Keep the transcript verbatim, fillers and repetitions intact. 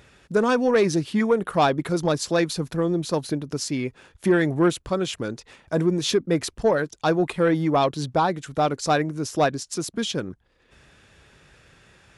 Then I will raise a hue and cry because my slaves have thrown themselves into the sea, fearing worse punishment, and when the ship makes port, I will carry you out as baggage without exciting the slightest suspicion."